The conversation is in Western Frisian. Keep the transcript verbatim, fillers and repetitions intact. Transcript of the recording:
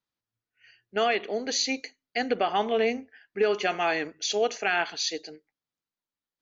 Nei it ûndersyk en de behanneling bliuwt hja mei in soad fragen sitten.